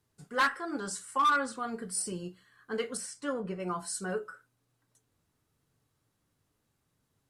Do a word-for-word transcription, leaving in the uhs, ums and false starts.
blackened as far as one could see, and it was still giving off smoke.